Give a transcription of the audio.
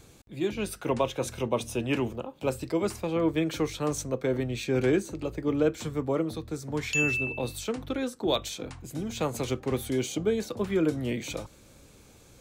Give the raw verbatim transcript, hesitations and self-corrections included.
Wiesz, że skrobaczka skrobaczce nierówna? Plastikowe stwarzają większą szansę na pojawienie się rys, dlatego lepszym wyborem są te z mosiężnym ostrzem, które jest gładsze. Z nim szansa, że porysujesz szybę, jest o wiele mniejsza.